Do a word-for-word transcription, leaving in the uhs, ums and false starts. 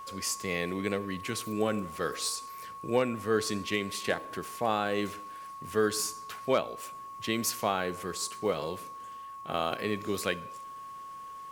As we stand, we're going to read just one verse. One verse in James chapter five, verse twelve. James five, verse twelve. Uh, and it goes like,